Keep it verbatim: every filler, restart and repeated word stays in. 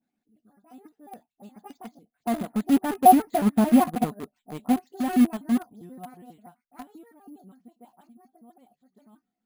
私たちふたりの個人関係の詳細やブログ、公式ラインアップの ユーアールエル が概要欄に載せてありますので、そちらの